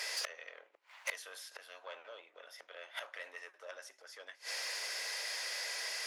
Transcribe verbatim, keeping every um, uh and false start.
Eh, eso es, eso es bueno y bueno, siempre aprendes de todas las situaciones.